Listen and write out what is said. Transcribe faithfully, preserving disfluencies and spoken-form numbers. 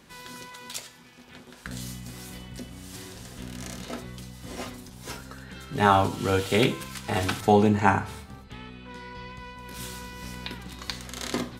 Now rotate and fold in half.